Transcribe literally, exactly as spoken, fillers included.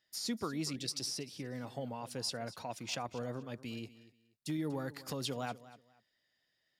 super easy just to sit here in a home office or at a coffee shop or whatever it might be, do your work, close your lap,